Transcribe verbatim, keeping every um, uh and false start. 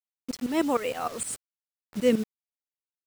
memorials. The